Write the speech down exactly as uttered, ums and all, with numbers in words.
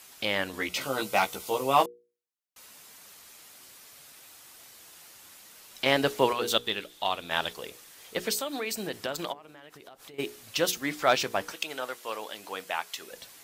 and return back to photo album. And the photo is updated automatically. If for some reason it doesn't automatically update, just refresh it by clicking another photo and going back to it.